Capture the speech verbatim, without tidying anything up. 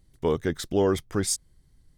book explores pre-